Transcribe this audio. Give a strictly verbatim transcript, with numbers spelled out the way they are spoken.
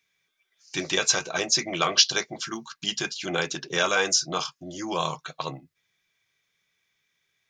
Den derzeit einzigen Langstreckenflug bietet United Airlines nach Newark an.